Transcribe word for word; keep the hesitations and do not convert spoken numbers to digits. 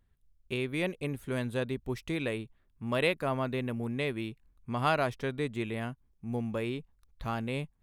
avian ਇਨਫਲੂਇੰਜ਼ਾ ਦੀ ਪੁਸ਼ਟੀ ਲਈ ਮਰੇ ਕਾਵਾਂ ਦੇ ਨਮੂਨੇ ਵੀ ਮਹਾਰਾਸ਼ਟਰ ਦੇ ਜ਼ਿਲ੍ਹਿਆਂ ਮੁੰਬਈ, ਥਾਨੇ